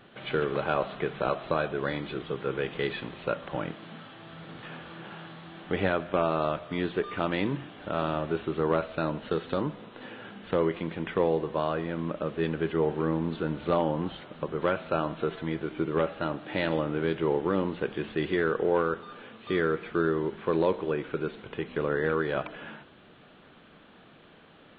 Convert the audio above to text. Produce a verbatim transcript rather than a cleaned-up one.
temperature of the house gets outside the ranges of the vacation set point. We have uh, music coming. Uh, this is a rest sound system, so we can control the volume of the individual rooms and zones of the rest sound system either through the rest sound panel in individual rooms that you see here, or here through for locally for this particular area.